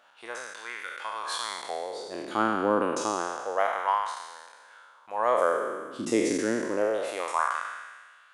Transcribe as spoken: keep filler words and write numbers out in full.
He doesn't believe that public swimming pools and kind word in time will wrap around something. Moreover, he takes a drink whenever he feels like it.